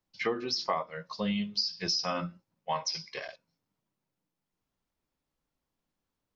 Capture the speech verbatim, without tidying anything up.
George's father claims his son wants him dead.